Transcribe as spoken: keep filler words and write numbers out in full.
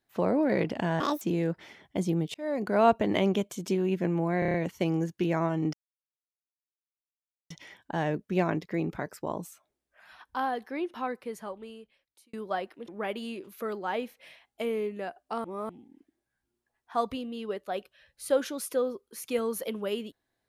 forward uh, as you as you mature and grow up and, and get to do even more things beyond uh, beyond Green Park's walls. Uh, Green Park has helped me to like ready for life and um, helping me with like social still skills and way